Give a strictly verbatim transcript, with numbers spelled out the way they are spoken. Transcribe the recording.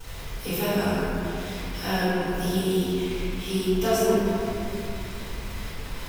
if ever. Um, he he doesn't